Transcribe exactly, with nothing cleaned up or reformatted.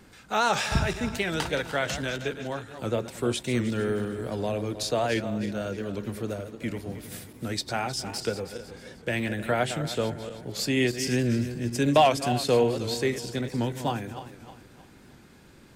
Uh, I think Canada's got to crash net a bit more. I thought the first game there were a lot of outside, and uh, they were looking for that beautiful, nice pass instead of banging and crashing. So we'll see. It's in it's in Boston, so the States is going to come out flying.